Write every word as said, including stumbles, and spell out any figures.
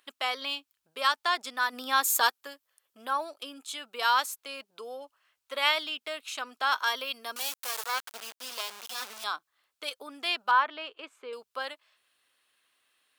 पैह्लें ब्याह्ता जनानियां सत्त, नौ इंच व्यास ते दो, त्रै लीटर क्षमता आह्‌ले नमें करवा खरीदी लैंदियां हियां ते उं'दे बाह्‌रले हिस्से उप्पर